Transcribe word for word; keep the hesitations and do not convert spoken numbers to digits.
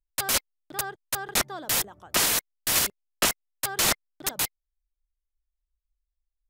طلب لقد طلب